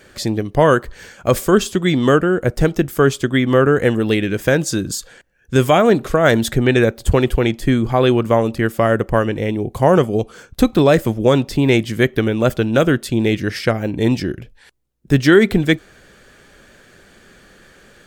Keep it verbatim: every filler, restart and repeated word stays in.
Lexington Park of first-degree murder, attempted first-degree murder, and related offenses. The violent crimes committed at the twenty twenty-two Hollywood Volunteer Fire Department Annual Carnival took the life of one teenage victim and left another teenager shot and injured. The jury convicted